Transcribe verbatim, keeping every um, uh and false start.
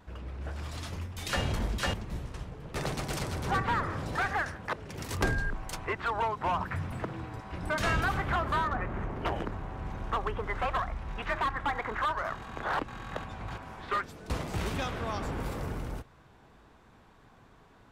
It's a roadblock. There's a remote-controlled roller. But we can disable it. You just have to find the control room. Search. Look out for us.